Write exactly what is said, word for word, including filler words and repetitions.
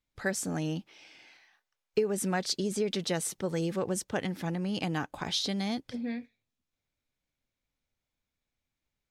personally, it was much easier to just believe what was put in front of me and not question it. Mm-hmm.